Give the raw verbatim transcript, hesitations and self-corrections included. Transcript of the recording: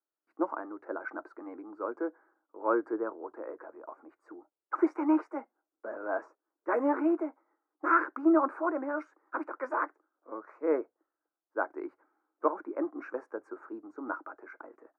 nicht noch einen Nutella-Schnaps genehmigen sollte, rollte der rote L K W auf mich zu. »Du bist der Nächste!« »Bei was?« »Deine Rede! Nach Biene und vor dem Hirsch, habe ich doch gesagt!« »Okay«, sagte ich, worauf die Entenschwester zufrieden zum Nachbartisch eilte.